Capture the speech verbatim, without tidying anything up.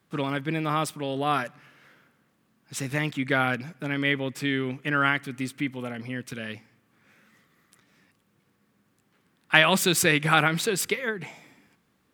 and I've been in the hospital a lot, I say, thank you, God, that I'm able to interact with these people that I'm here today. I also say, God, I'm so scared.